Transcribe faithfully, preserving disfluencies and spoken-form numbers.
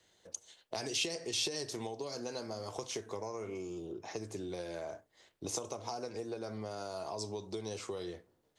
يعني الشاهد الشاهد في الموضوع اللي انا ما ما اخدش القرار ال- حته ال- الستارت اب حالا الا لما اظبط الدنيا شويه.